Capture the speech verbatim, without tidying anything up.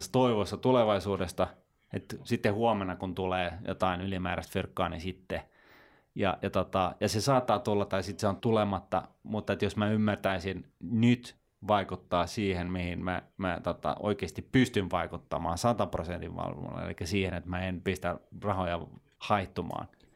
toivossa tulevaisuudesta, että sitten huomenna kun tulee jotain ylimääräistä fyrkkaa, niin sitten ja, ja, tota, ja se saattaa tulla tai sitten se on tulematta, mutta että jos mä ymmärtäisin nyt vaikuttaa siihen, mihin mä, mä tota, oikeasti pystyn vaikuttamaan sata prosentin valvonnalla, eli siihen, että mä en pistä rahoja haittumaan,